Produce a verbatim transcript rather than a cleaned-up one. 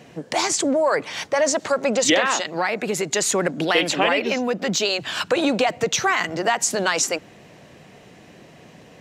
best word. That is a perfect description, yeah. right? Because it just sort of blends right in with the jean, but you get the trend. That's the nice thing.